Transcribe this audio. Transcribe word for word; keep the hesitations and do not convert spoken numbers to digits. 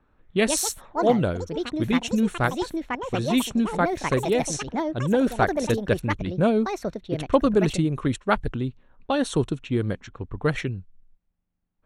Yes or no. With each new fact, as each new fact said yes, and no fact said definitely no, its probability increased rapidly by a sort of geometrical progression.